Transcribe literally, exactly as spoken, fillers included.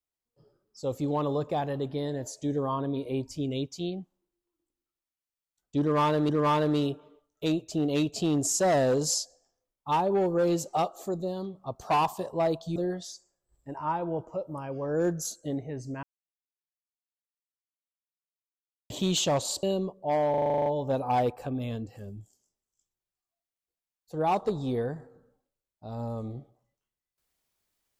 So if you want to look at it again, it's Deuteronomy eighteen eighteen. Deuteronomy, Deuteronomy eighteen eighteen says, I will raise up for them a prophet like yours, and I will put my words in his mouth. He shall speak all that I command him. Throughout the year, um,